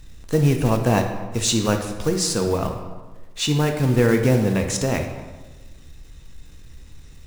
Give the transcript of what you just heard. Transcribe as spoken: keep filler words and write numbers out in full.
Then he thought that, if she liked the place so well, she might come there again the next day.